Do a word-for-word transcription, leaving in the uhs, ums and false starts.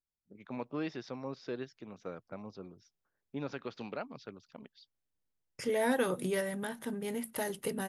Porque como tú dices, somos seres que nos adaptamos a los y nos acostumbramos a los cambios. Claro, y además también está el tema